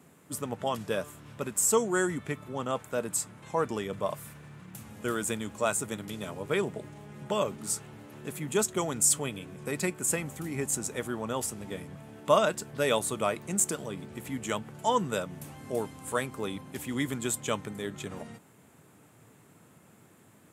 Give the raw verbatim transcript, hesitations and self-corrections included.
use them upon death, but it's so rare you pick one up that it's hardly a buff. There is a new class of enemy now available, Bugs. If you just go in swinging, they take the same three hits as everyone else in the game, but they also die instantly if you jump on them, or frankly, if you even just jump in their general.